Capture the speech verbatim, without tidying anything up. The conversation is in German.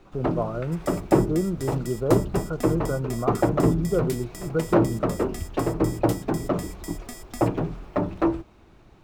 den Wahlen, in denen den gewählten Vertretern die Macht nur widerwillig übergeben wird.